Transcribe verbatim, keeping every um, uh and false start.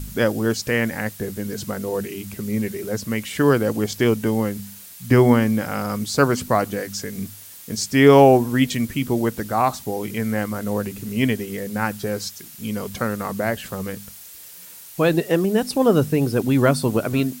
that we're staying active in this minority community. Let's make sure that we're still doing doing um, service projects and and still reaching people with the gospel in that minority community, and not just, you know, turning our backs from it. Well, I mean, that's one of the things that we wrestled with. I mean,